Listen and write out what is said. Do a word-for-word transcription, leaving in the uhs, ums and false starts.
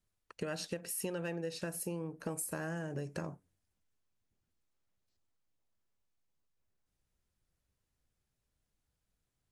Porque eu acho que a piscina vai me deixar assim cansada e tal.